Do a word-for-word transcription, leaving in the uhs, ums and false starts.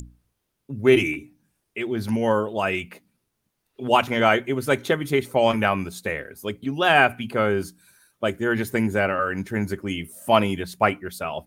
witty. It was more like watching a guy. It was like Chevy Chase falling down the stairs. Like you laugh because like there are just things that are intrinsically funny despite yourself.